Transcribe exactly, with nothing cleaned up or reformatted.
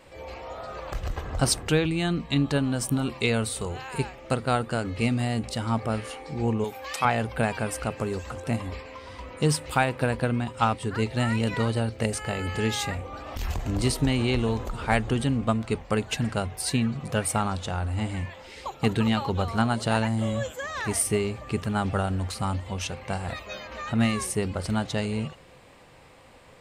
Australian international air show एक प्रकार का गेम है जहां पर वो लोग फायर क्रैकर्स का प्रयोग करते हैं। इस फायर क्रैकर में आप जो देख रहे हैं यह दो हज़ार तेईस का एक दृश्य है जिसमें ये लोग हाइड्रोजन बम के परीक्षण का सीन दर्शाना चाह रहे हैं। ये दुनिया को बतलाना चाह रहे हैं कि इससे कितना बड़ा नुकसान हो सकता है, हमें इससे बचना चाहिए।